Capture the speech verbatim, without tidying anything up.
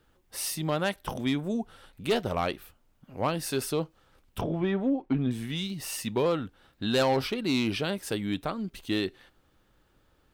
Simonac, trouvez-vous get a life. Ouais, c'est ça. Trouvez-vous une vie, cibole. Lâchez les gens que ça lui tente, puis que